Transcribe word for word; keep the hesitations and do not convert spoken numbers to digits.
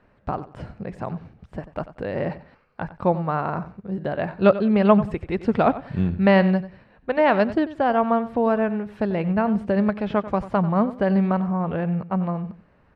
ballt liksom, sätt att, eh, att komma vidare. L- mer långsiktigt såklart. Mm. Men, men även typ så här om man får en förlängd anställning. Man kanske har kvar samma anställning. Man har en annan